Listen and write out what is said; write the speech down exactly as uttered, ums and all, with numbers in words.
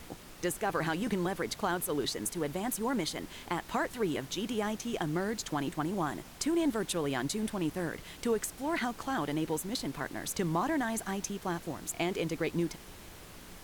Discover how you can leverage cloud solutions to advance your mission at Part three of G D I T Emerge twenty twenty-one. Tune in virtually on June twenty-third to explore how cloud enables mission partners to modernize I T platforms and integrate new technology.